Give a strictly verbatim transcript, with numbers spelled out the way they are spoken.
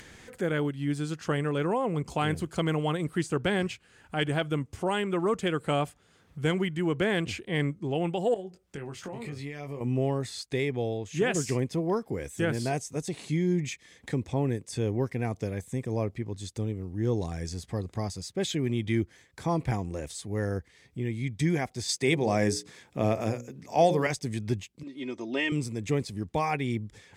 that I would use as a trainer later on when clients yeah. would come in and want to increase their bench. I'd have them prime the rotator cuff. Then we do a bench, and lo and behold, they were stronger. Because you have a more stable shoulder yes. joint to work with. Yes. And, and that's that's a huge component to working out that I think a lot of people just don't even realize as part of the process, especially when you do compound lifts where, you know, you do have to stabilize uh, uh, all the rest of the, you know, the limbs and the joints of your body